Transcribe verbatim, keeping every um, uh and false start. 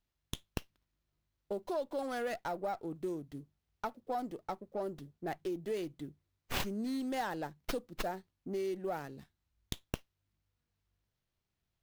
Okooko nwere agwa odo odo, akwụkwọ ndụ akwụkwọ ndụ na edo edo si n'ime ala topụta n'elu ala.